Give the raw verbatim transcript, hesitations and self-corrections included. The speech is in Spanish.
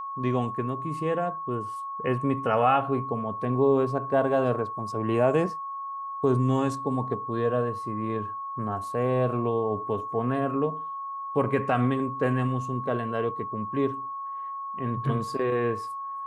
Digo, aunque no quisiera, pues es mi trabajo y como tengo esa carga de responsabilidades, pues no es como que pudiera decidir no hacerlo o posponerlo, porque también tenemos un calendario que cumplir. Ujú. Entonces,